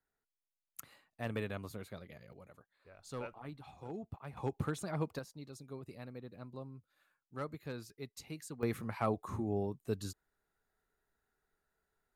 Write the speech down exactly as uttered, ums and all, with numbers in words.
Animated emblems are kind of like, yeah, yeah, whatever. Yeah. So that... I hope, I hope personally, I hope Destiny doesn't go with the animated emblem route because it takes away from how cool the design